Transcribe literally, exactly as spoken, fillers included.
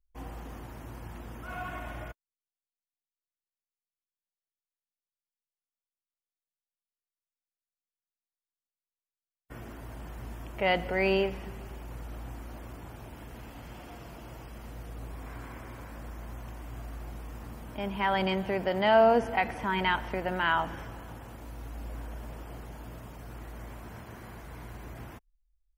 Good, breathe. Inhaling in through the nose, exhaling out through the mouth.